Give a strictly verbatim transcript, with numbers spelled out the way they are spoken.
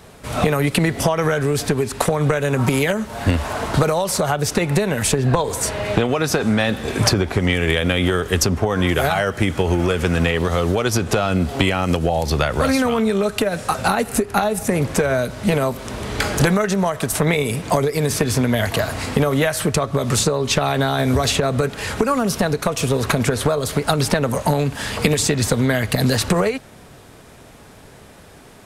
You know, you can be part of Red Rooster with cornbread and a beer, hmm. but also have a steak dinner, so it's both. Then what has it meant to the community? I know you're, it's important to you to yeah. hire people who live in the neighborhood. What has it done beyond the walls of that restaurant? Well, you know, when you look at, I, th I think that, you know, the emerging markets for me are the inner cities in America. You know, yes, we talk about Brazil, China, and Russia, but we don't understand the cultures of those countries as well as we understand of our own inner cities of America. And the aspiration